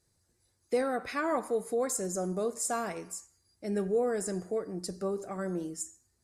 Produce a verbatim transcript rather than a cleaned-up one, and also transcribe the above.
There are powerful forces on both sides, and the war is important to both armies.